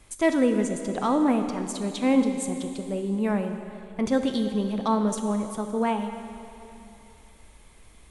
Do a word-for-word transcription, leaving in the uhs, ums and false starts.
steadily resisted all my attempts to return to the subject of Lady Muriel, until the evening had almost worn itself away.